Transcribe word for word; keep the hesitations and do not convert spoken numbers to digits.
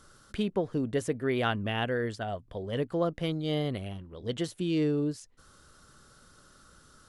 People who disagree on matters of political opinion and religious views.